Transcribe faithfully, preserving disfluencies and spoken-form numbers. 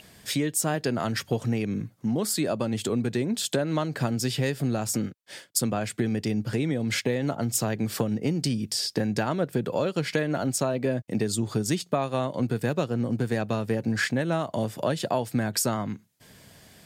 Viel Zeit in Anspruch nehmen, muss sie aber nicht unbedingt, denn man kann sich helfen lassen. Zum Beispiel mit den Premium-Stellenanzeigen von Indeed, denn damit wird eure Stellenanzeige in der Suche sichtbarer und Bewerberinnen und Bewerber werden schneller auf euch aufmerksam.